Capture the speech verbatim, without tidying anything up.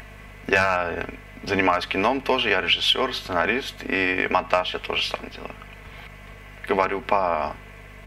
Я занимаюсь кином тоже, я режиссер, сценарист, и монтаж я тоже сам делаю. Говорю по